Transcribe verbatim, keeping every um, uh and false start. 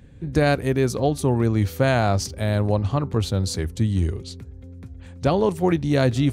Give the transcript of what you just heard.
that it is also really fast and one hundred percent safe to use. Download FortiDIG